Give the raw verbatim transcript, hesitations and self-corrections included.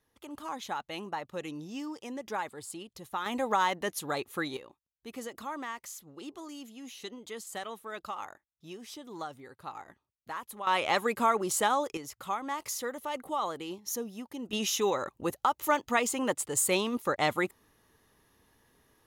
In car shopping by putting you in the driver's seat to find a ride that's right for you. Because at CarMax, we believe you shouldn't just settle for a car. You should love your car. That's why every car we sell is CarMax certified quality, so you can be sure with upfront pricing that's the same for every